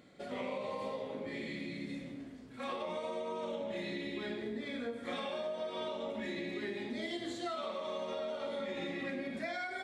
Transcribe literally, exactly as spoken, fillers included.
Call me, call me, when you need a friend. Call me, when you need a show.